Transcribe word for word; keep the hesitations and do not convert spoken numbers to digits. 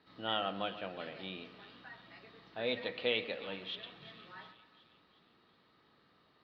Not how much I'm gonna eat. I ate the cake at least.